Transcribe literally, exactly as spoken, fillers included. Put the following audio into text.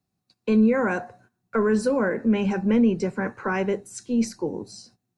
In Europe, a resort may have many different private ski schools.